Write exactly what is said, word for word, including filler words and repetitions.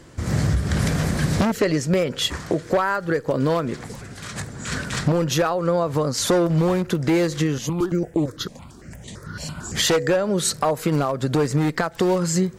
Infelizmente, o quadro econômico mundial não avançou muito desde julho último. Chegamos ao final de dois mil e quatorze